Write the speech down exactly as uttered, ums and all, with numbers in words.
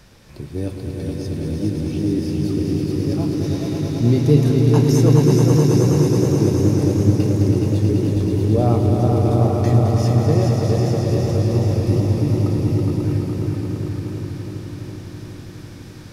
de verre, de verre, de saladier, de manger, et cetera. Mais d'être absorbé de voir publicitaire, c'est vraiment